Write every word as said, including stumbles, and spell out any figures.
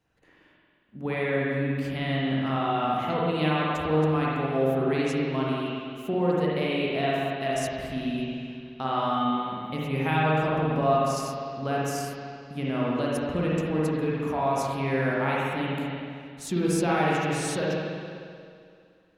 where you can uh, help me out towards my goal for raising money for the A F S P. Um, if you have a couple bucks, let's, you know, let's put it towards a good cause here. I think suicide is just such